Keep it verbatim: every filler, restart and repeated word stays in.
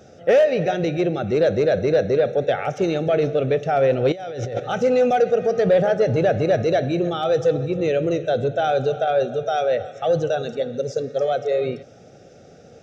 એવી ગાંધીગીરમાં ધીરે ધીરે ધીરે ધીરે પોતે હાથીની અંબાડી ઉપર બેઠા આવે અને વહી આવે છે. હાથીની અંબાડી ઉપર પોતે બેઠા છે, ધીરે ધીરે ધીરે ગીરમાં આવે છે. ગીરની રમણીતા જોતા આવે જોતા આવે જોતા આવે સાવજડાને ક્યાંક દર્શન કરવા છે એવી